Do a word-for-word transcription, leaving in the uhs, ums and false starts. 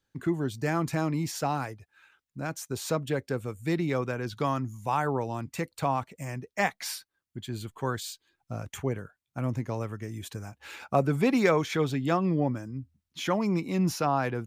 Vancouver's downtown east side. That's the subject of a video that has gone viral on TikTok and X, which is, of course, uh, Twitter. I don't think I'll ever get used to that. Uh, the video shows a young woman showing the inside of